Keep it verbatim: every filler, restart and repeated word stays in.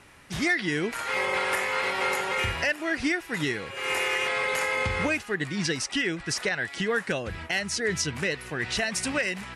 hear you, and we're here for you. Wait for the D J's cue to scan our Q R code, answer and submit for a chance to win